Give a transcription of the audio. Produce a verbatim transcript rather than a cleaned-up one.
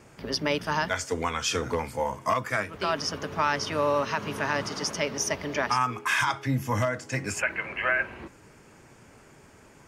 It was made for her. That's the one I should have gone for. OK. Regardless of the price, you're happy for her to just take the second dress? I'm happy for her to take the second dress.